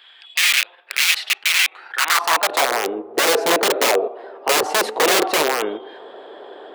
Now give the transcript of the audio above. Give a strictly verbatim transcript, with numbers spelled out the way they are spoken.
Rana Sagar Chauhan, Dayashankar Pal, Ashish Kumar Chauhan